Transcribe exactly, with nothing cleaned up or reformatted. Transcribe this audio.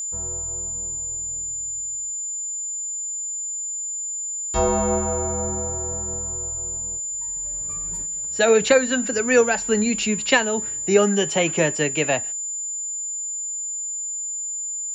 So we've chosen for the Real Wrestling YouTube channel, The Undertaker, to give a